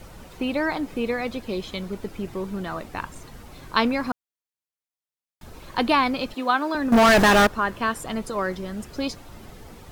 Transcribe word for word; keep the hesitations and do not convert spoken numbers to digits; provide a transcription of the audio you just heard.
Theater and theater education with the people who know it best. I'm your host. Again, if you want to learn more about our podcast and its origins, please